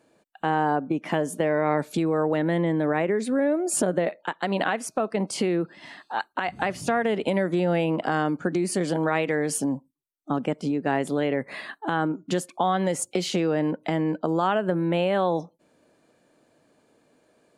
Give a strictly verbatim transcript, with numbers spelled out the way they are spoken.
uh, because there are fewer women in the writers' room. So that, I mean, I've spoken to, uh, I, I've started interviewing um, producers and writers, and I'll get to you guys later, um, just on this issue. And, and a lot of the male